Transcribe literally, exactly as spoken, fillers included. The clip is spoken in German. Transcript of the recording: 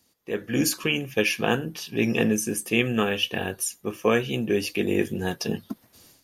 Der Bluescreen verschwand wegen eines Systemneustarts, bevor ich ihn durchgelesen hatte.